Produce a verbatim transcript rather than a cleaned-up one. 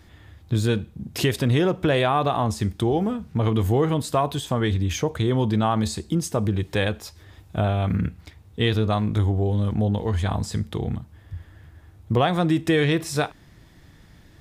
Dus het geeft een hele pleiade aan symptomen, maar op de voorgrond staat dus vanwege die shock hemodynamische instabiliteit um, eerder dan de gewone monoorgaansymptomen. Het belang van die theoretische